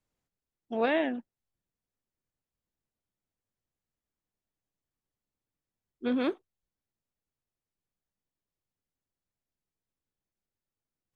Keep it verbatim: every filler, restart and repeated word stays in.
Ouais. Mhm.